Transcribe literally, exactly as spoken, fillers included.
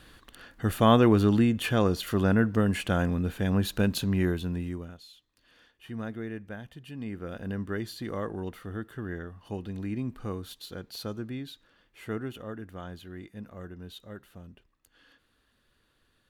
Her father was a lead cellist for Leonard Bernstein when the family spent some years in the U S She migrated back to Geneva and embraced the art world for her career, holding leading posts at Sotheby's, Schroeder's Art Advisory, and Artemis Art Fund.